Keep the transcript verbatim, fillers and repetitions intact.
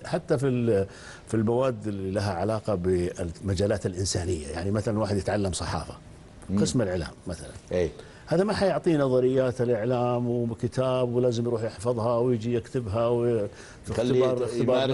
حتى في في المواد اللي لها علاقه بالمجالات الانسانيه، يعني مثلا واحد يتعلم صحافه قسم الاعلام مثلا، اي هذا ما حيعطيه نظريات الاعلام وكتاب ولازم يروح يحفظها ويجي يكتبها وفي اختبار اختبار